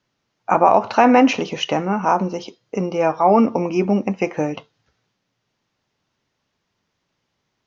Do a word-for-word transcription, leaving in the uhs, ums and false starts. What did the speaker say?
Aber auch drei menschliche Stämme haben sich in der rauen Umgebung entwickelt.